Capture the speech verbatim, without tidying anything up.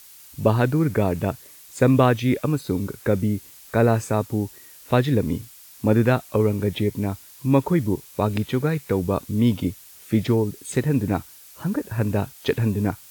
ꯕꯍꯥꯗꯨꯔꯒꯔꯗ ꯁꯝꯚꯥꯖꯤ ꯑꯃꯁꯨꯡ ꯀꯕꯤ ꯀꯂꯁꯄꯨ ꯐꯥꯖꯤꯜꯂꯝꯃꯤ, ꯃꯗꯨꯗ ꯑꯧꯔꯪꯒꯖꯦꯕꯅ ꯃꯈꯣꯏꯕꯨ ꯐꯥꯒꯤ ꯖꯣꯒꯥꯏ ꯇꯧꯕ ꯃꯤꯒꯤ ꯐꯤꯖꯣꯜ ꯁꯦꯠꯍꯟꯗꯨꯅ ꯍꯪꯒꯠ ꯍꯟꯗꯥ ꯆꯠꯍꯟꯗꯨꯅ